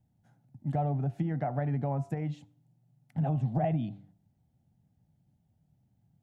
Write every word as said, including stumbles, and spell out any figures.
got over the fear, got ready to go on stage, and I was ready.